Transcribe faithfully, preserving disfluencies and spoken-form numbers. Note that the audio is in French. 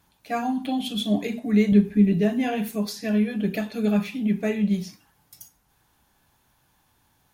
Quarante ans se sont écoulés depuis le dernier effort sérieux de cartographie du paludisme.